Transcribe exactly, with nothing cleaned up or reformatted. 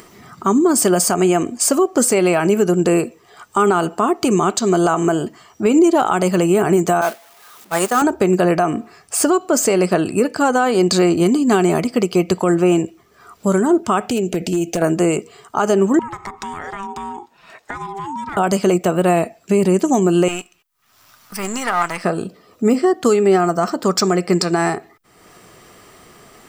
அம்மா சில சமயம் சிவப்பு சேலை அணிவதுண்டு. ஆனால் பாட்டி மாற்றமல்லாமல் வெண்ணிற ஆடைகளையே அணிந்தார். வயதான பெண்களிடம் சிவப்பு சேலைகள் இருக்காதா என்று என்னை நானே அடிக்கடி கேட்டுக்கொள்வேன். ஒரு நாள் பாட்டியின் பெட்டியை திறந்து அதன் உள் ஆடைகளை தவிர வேறு எதுவும் இல்லை. வெண்ணிற ஆடைகள் மிக தூய்மையானதாக தோற்றமளிக்கின்றன.